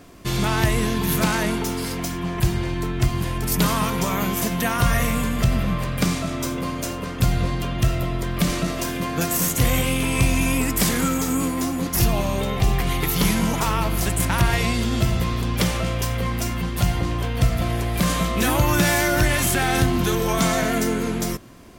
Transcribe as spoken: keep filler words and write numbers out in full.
My advice, it's not worth a dime, but stay to talk if you have the time. No, there isn't the word.